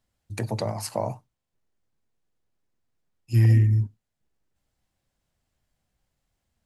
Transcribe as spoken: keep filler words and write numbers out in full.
ってことなんですか？ええ。